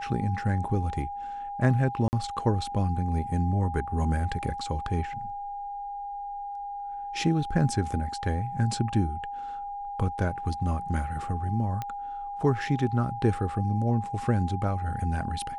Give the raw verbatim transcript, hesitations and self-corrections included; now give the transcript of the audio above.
actually in tranquility, and had lost correspondingly in morbid romantic exaltation. She was pensive the next day, and subdued, but that was not matter for remark, for she did not differ from the mournful friends about her in that respect.